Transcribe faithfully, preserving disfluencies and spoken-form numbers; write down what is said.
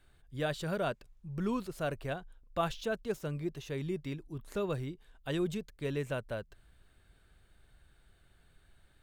या शहरात ब्लूज सारख्या पाश्चात्य संगीत शैलीतील उत्सवही आयोजित केले जातात.